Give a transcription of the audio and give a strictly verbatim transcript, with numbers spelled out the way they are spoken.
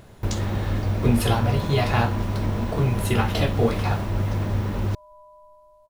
คุณศิระไม่ได้เฮียครับคุณศิระแค่ป่วยครับ